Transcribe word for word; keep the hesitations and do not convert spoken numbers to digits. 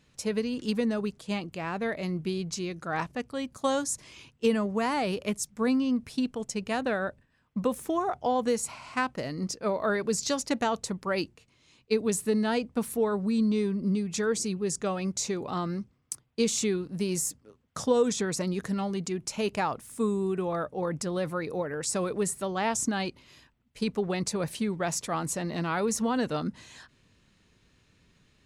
activity, even though we can't gather and be geographically close, in a way, it's bringing people together. Before all this happened, or, or it was just about to break, it was the night before we knew New Jersey was going to um, issue these closures and you can only do takeout food or, or delivery orders. So it was the last night people went to a few restaurants, and, and I was one of them.